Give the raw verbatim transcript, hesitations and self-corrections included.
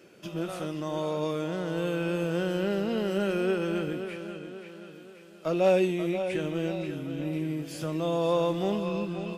به فنائک علیک منی سلام